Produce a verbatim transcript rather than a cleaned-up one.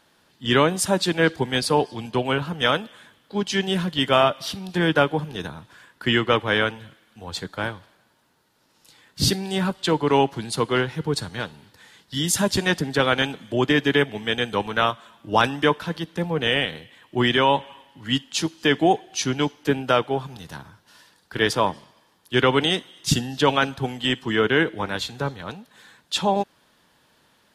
이런 사진을 보면서 운동을 하면 꾸준히 하기가 힘들다고 합니다. 그 이유가 과연 무엇일까요? 심리학적으로 분석을 해보자면 이 사진에 등장하는 모델들의 몸매는 너무나 완벽하기 때문에 오히려 위축되고 주눅든다고 합니다. 그래서 여러분이 진정한 동기부여를 원하신다면 처음